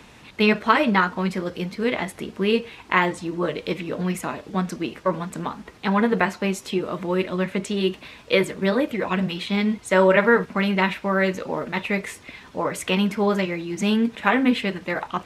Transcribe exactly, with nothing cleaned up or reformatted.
then you're probably not going to look into it as deeply as you would if you only saw it once a week or once a month. And one of the best ways to avoid alert fatigue is really through automation. So whatever reporting dashboards or metrics or scanning tools that you're using, try to make sure that they're